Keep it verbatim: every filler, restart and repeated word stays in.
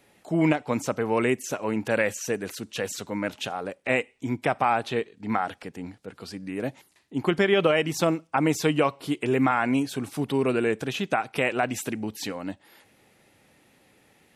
alcuna consapevolezza o interesse del successo commerciale, è incapace di marketing, per così dire. In quel periodo Edison ha messo gli occhi e le mani sul futuro dell'elettricità, che è la distribuzione.